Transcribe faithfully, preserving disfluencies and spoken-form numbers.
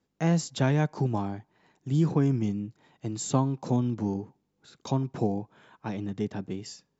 S Jayakumar Lee Huei Min and Song Koon Koon Poh are in the database